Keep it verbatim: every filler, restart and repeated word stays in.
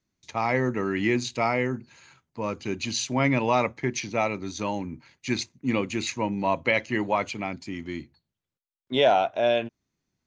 tired or he is tired, but uh, just swinging a lot of pitches out of the zone, just, you know, just from uh, back here watching on T V. Yeah, and